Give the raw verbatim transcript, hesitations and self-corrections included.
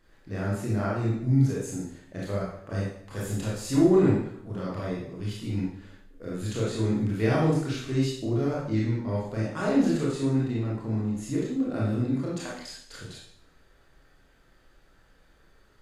Lernszenarien umsetzen, etwa bei Präsentationen oder bei wichtigen äh, Situationen im Bewerbungsgespräch oder eben auch bei allen Situationen, in denen man kommuniziert und mit anderen in Kontakt tritt.